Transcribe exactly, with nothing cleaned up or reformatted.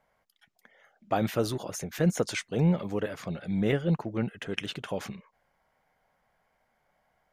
Beim Versuch, aus dem Fenster zu springen, wurde er von mehreren Kugeln tödlich getroffen.